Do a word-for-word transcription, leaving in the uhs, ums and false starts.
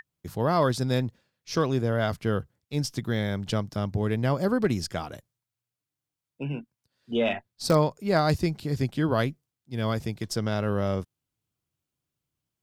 twenty-four hours. And then shortly thereafter, Instagram jumped on board, and now everybody's got it. Mm-hmm. Yeah. So yeah, I think I think you're right. You know, I think it's a matter of